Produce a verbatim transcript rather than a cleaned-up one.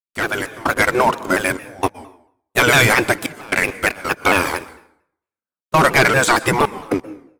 käveli Torger Nordwellen ja löi häntä kiväärin päällä päähän. Torger lösähti maahan